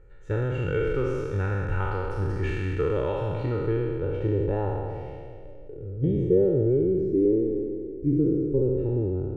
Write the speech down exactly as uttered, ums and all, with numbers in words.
Ist ja schon öfters in einem Theater gespielt oder auch im Kinofilm Der Stille Berg. Wie sehr mögen Sie dieses von der Kamera?